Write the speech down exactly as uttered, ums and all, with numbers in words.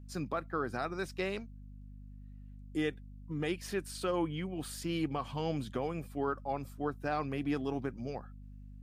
and Butker is out of this game, it makes it so you will see Mahomes going for it on fourth down maybe a little bit more.